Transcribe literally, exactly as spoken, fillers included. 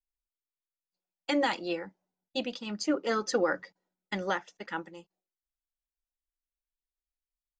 In that year, he became too ill to work and left the company.